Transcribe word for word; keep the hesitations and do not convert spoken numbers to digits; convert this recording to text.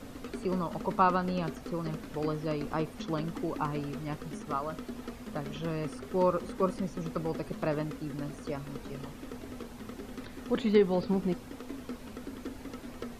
silno okopávaný a cítil nejakú bolesť aj, aj v členku, aj v nejakom svale. Takže skôr, skôr si myslím, že to bolo také preventívne stiahnutie. Určite by bol smutný.